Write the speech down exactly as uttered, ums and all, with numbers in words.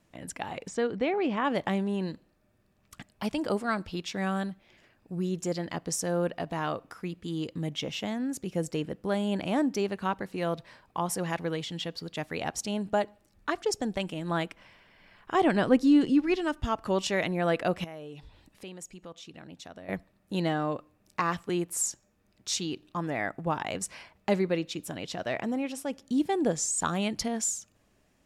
guy. So there we have it. I mean, I think over on Patreon, we did an episode about creepy magicians because David Blaine and David Copperfield also had relationships with Jeffrey Epstein. But I've just been thinking, like, I don't know, like you, you read enough pop culture and you're like, okay, famous people cheat on each other. You know, athletes cheat on their wives. Everybody cheats on each other. And then you're just like, even the scientists